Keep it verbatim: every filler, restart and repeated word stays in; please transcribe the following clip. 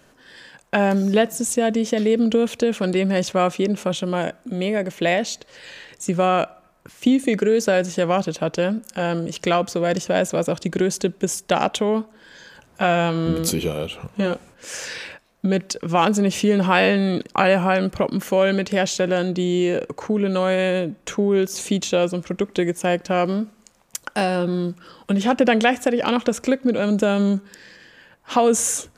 Ähm, letztes Jahr, die ich erleben durfte, von dem her, ich war auf jeden Fall schon mal mega geflasht. Sie war viel, viel größer, als ich erwartet hatte. Ähm, ich glaube, soweit ich weiß, war es auch die größte bis dato. Ähm, Mit Sicherheit. Ja. Mit wahnsinnig vielen Hallen, alle Hallen proppenvoll mit Herstellern, die coole neue Tools, Features und Produkte gezeigt haben. Ähm, und ich hatte dann gleichzeitig auch noch das Glück, mit unserem Haus